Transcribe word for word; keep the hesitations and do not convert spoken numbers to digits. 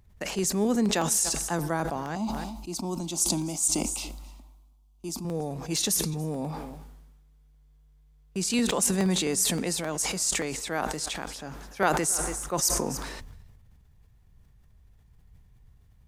that he's more than just a rabbi, he's more than just a mystic, he's more, he's just more. He's used lots of images from Israel's history throughout this chapter, throughout this gospel.